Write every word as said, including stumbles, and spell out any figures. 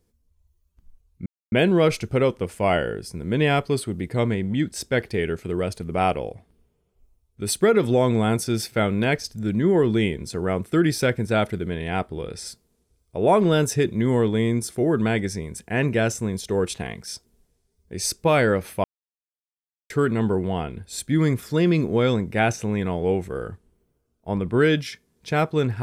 Men rushed to put out the fires, and the Minneapolis would become a mute spectator for the rest of the battle. The spread of long lances found next the New Orleans around thirty seconds after the Minneapolis. A long lance hit New Orleans forward magazines and gasoline storage tanks. A spire of fire. Turret number one, spewing flaming oil and gasoline all over. On the bridge, Chaplain